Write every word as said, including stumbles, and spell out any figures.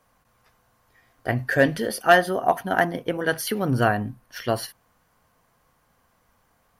Dann könnte es also auch nur eine Emulation sein, schloss